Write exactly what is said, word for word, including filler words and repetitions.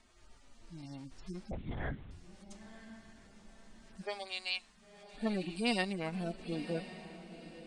And then when you need to come again, you don't have to go